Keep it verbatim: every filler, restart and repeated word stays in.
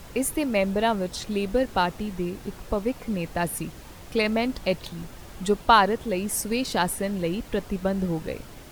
ਇਸ ਦੇ ਮੈਂਬਰਾਂ ਵਿੱਚ ਲੇਬਰ ਪਾਰਟੀ ਦੇ ਇੱਕ ਭਵਿੱਖ ਨੇਤਾ ਸੀ, ਕਲੇਮੈਂਟ ਐਟਲੀ, ਜੋ ਭਾਰਤ ਲਈ ਸਵੈ ਸ਼ਾਸਨ ਲਈ ਪ੍ਰਤੀਬੱਧ ਹੋ ਗਏ।